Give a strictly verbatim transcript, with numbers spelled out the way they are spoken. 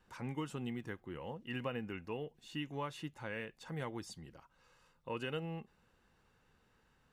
단골 손님이 됐고요. 일반인들도 시구와 시타에 참여하고 있습니다. 어제는